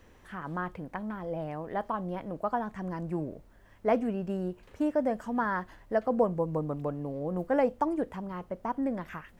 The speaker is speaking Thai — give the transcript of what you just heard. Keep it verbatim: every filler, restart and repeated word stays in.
ค่ะมาถึงตั้งนานแล้วแล้วตอนนี้หนูก็กำลังทำงานอยู่และอยู่ดีๆพี่ก็เดินเข้ามาแล้วก็บ่นบ่นบ่นบ่นบ่นหนูหนูก็เลยต้องหยุดทำงานไปแป๊บนึงอะค่ะ